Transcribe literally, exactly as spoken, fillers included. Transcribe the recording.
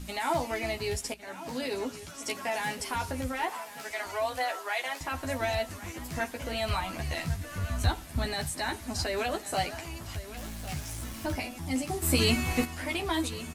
And now what we're going to do is take our blue, stick that on top of the red, and we're going to roll that right on top of the red. It's perfectly in line with it. So when that's done, I'll show you what it looks like. Okay, as you can see, we've pretty much